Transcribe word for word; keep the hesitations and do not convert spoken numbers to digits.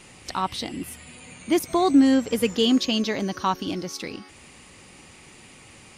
options. This bold move is a game changer in the coffee industry.